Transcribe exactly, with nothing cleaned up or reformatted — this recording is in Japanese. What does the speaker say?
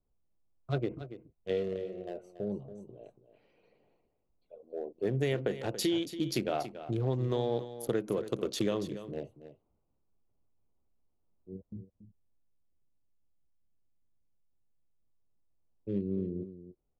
ハゲ。えー、そうなんですね。もう全然やっぱり立ち位置が日本のそれとはちょっと違うんですね。うんうんうん。